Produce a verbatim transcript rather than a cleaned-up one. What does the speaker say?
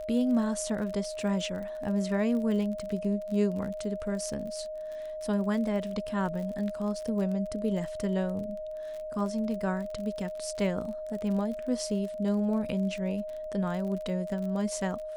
being master of this treasure, I was very willing to be good-humoured to the persons, so I went out of the cabin and caused the women to be left alone, causing the guard to be kept still, that they might receive no more injury than I would do them myself.